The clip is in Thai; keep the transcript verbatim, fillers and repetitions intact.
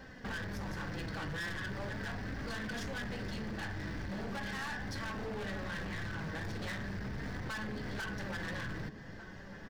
ประมาณสองสามอาทิตย์ก่อนหน้านั้นก็แบบเพื่อนก็ชวนไปกินแบบหมูกระทะชาบูอะไรประมาณนี้ค่ะแล้วทีเนี้ยมันหลังจากวันนั้นอะ